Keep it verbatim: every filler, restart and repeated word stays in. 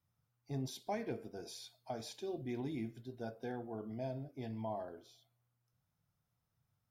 In spite of this, I still believed that there were men in Mars.